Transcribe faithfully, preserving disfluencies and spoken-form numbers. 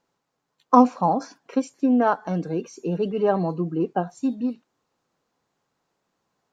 En France, Christina Hendricks est régulièrement doublée par Sybille.